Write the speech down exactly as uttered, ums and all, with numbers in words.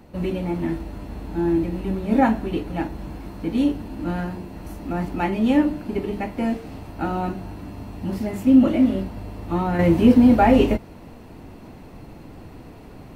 bila nanah. Uh, dia boleh menyerang kulit pula. Jadi uh, maknanya kita boleh kata uh, musnah selimut lah ni. Uh, dia sebenarnya baik.